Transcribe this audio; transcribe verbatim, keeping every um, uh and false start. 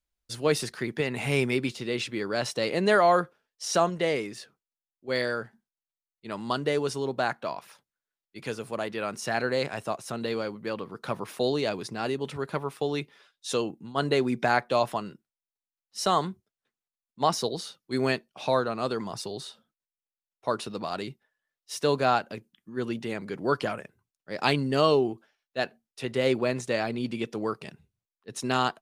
voices creep in. Hey, maybe today should be a rest day. And there are some days where, you know, Monday was a little backed off because of what I did on Saturday. I thought Sunday I would be able to recover fully. I was not able to recover fully. So Monday we backed off on some muscles. We went hard on other muscles, parts of the body. Still got a really damn good workout in, right? I know that today, Wednesday, I need to get the work in. It's not